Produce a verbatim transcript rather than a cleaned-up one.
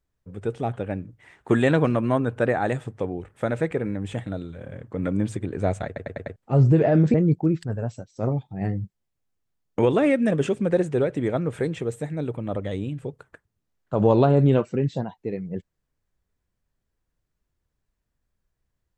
بتطلع تغني. كلنا كنا بنقعد نتريق عليها في الطابور، فانا فاكر ان مش احنا اللي كنا بنمسك الاذاعه ساعتها. قصدي بقى ما في فني كوري في مدرسة الصراحة يعني. والله يا ابني انا بشوف مدارس دلوقتي بيغنوا فرنش، بس احنا اللي كنا راجعين فكك. طب والله يا ابني لو فرنش انا احترم.